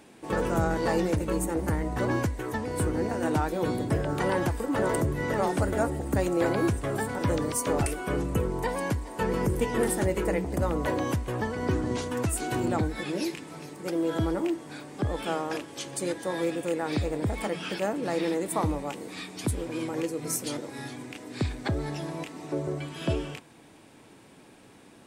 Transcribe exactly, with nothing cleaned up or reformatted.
ఒక లైన్ అయితే గీసాను హ్యాండ్తో, చూడండి అది అలాగే ఉంటుంది. అలాంటప్పుడు మనం ప్రాపర్గా కుక్ అయింది అని అర్థం చేసుకోవాలి. థిక్నెస్ అనేది కరెక్ట్గా ఉంటుంది. ఇలా ఉంటుంది. దీని మీద మనం ఒక చేతితో వేలుతో ఇలా అంటే కనుక కరెక్ట్గా లైన్ అనేది ఫామ్ అవ్వాలి. చూడండి మళ్ళీ చూపిస్తున్నాను.